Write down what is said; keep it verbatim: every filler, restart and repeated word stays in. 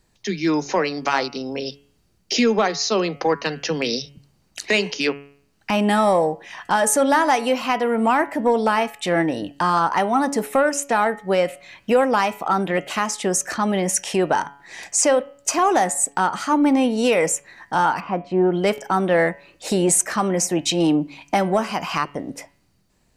to you for inviting me. Cuba is so important to me. Thank you. I know. Uh, so Lala, you had a remarkable life journey. Uh, I wanted to first start with your life under Castro's communist Cuba. So tell us, uh, how many years uh, had you lived under his communist regime and what had happened?